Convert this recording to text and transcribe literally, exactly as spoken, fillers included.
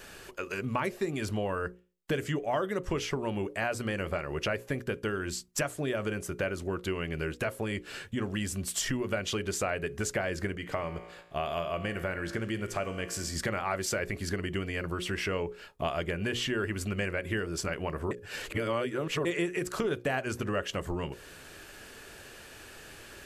My thing is more that if you are going to push Hiromu as a main eventer, which I think that there's definitely evidence that that is worth doing, and there's definitely, you know, reasons to eventually decide that this guy is going to become uh, a main eventer. He's going to be in the title mixes. He's going to, obviously, I think he's going to be doing the anniversary show uh, again this year. He was in the main event here of this night one of her. You know, I'm sure it, it's clear that that is the direction of Hiromu.